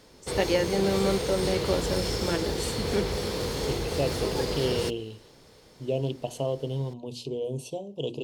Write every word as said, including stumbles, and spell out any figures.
estaría haciendo un montón de cosas malas. Exacto, creo que ya en el pasado tenemos mucha evidencia, pero creo